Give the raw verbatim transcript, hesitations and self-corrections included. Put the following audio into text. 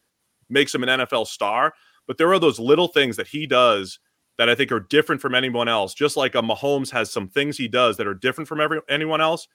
makes him an N F L star. But there are those little things that he does that I think are different from anyone else. Just like a Mahomes has some things he does that are different from every anyone else.